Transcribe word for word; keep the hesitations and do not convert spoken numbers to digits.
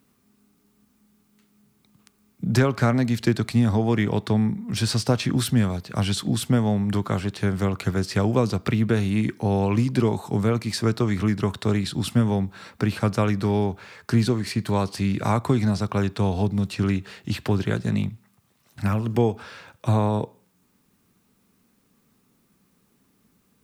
Dale Carnegie v tejto knihe hovorí o tom, že sa stačí usmievať a že s úsmevom dokážete veľké veci a uvádza príbehy o lídroch, o veľkých svetových lídroch, ktorí s úsmevom prichádzali do krízových situácií a ako ich na základe toho hodnotili ich podriadení. Alebo uh,